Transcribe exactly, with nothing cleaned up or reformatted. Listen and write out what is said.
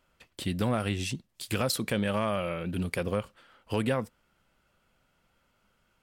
qui est dans la régie, qui grâce aux caméras de nos cadreurs regarde